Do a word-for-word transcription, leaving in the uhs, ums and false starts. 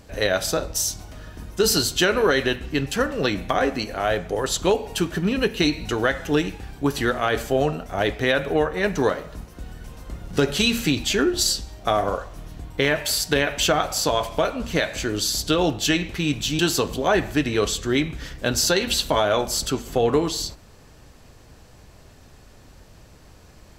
assets. This is generated internally by the iBorescope to communicate directly with your iPhone, iPad, or Android. The key features are Amp Snapshot soft button captures still J P Gs of live video stream and saves files to photos,